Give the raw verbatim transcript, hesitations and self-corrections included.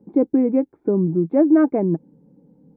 आजचे पिळगेक समजुचेंच ना केन्ना.